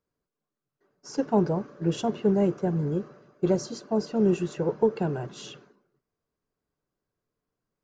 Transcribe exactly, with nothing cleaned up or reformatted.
Cependant, le championnat est terminé et la suspension ne joue sur aucun match.